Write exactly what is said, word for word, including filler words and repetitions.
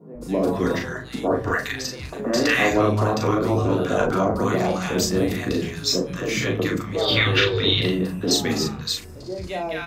Law Butcher, Brickets. Today I want to talk a little bit about rifle apps and advantages that should give them a huge lead in the space industry.